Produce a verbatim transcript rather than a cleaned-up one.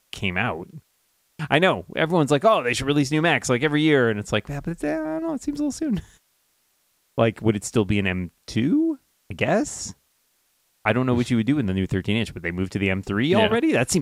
came out. I know everyone's like, oh, they should release new Macs like every year. And it's like, yeah, but it's, I don't know. It seems a little soon. Like, would it still be an M two? I guess. I don't know what you would do in the new thirteen inch. Would they move to the M three already? Yeah. That seems